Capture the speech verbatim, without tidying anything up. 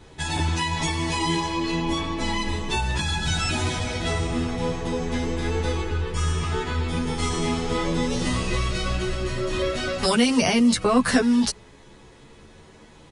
Morning and welcome to